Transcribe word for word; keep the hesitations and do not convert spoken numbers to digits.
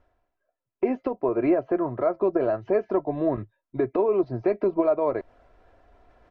Esto podría ser un rasgo del ancestro común de todos los insectos voladores.